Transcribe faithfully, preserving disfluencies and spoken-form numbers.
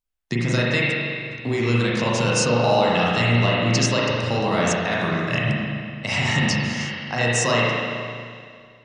Because I think we live in a culture that's so all or nothing. Like, we just like to polarize everything. And it's like,